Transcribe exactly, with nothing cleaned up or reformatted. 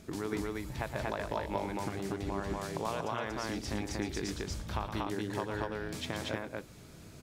really, really had that light bulb moment for me with Mari. A lot of times you tend to just copy your color chant